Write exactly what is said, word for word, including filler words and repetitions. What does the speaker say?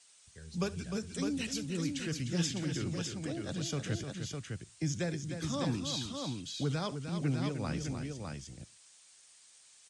But but the thing that's really trippy, yes, we do. But the thing that is so trippy, so trippy, is that it becomes without even realizing it.